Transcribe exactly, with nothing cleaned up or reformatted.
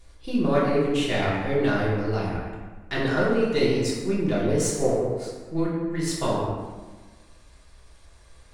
He might even shout her name aloud, and only these windowless walls would respond.